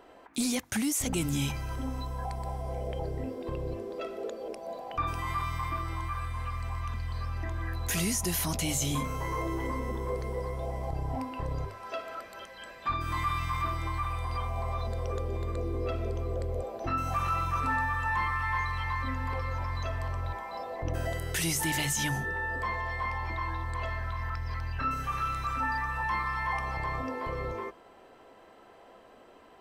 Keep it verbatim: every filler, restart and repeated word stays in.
Il y a plus à gagner. Plus de fantaisie. Plus d'évasion.